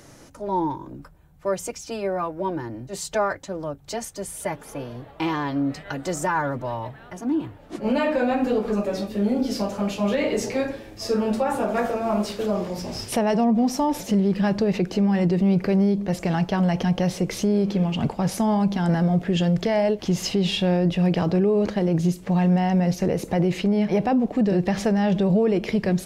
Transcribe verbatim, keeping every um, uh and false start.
long for a sixty-year-old woman to start to look just as sexy and uh, desirable as a man. On a quand même des représentations féminines qui sont en train de changer. Est-ce que, selon toi, ça va quand même un petit peu dans le bon sens? Ça va dans le bon sens. Sylvie Gratton, effectivement, elle est devenue iconique parce qu'elle incarne la quinca sexy, qui mange un croissant, qui a un amant plus jeune qu'elle, qui se fiche du regard de l'autre, elle existe pour elle-même, elle se laisse pas définir. Il n'y a pas beaucoup de personnages de rôle écrits comme ça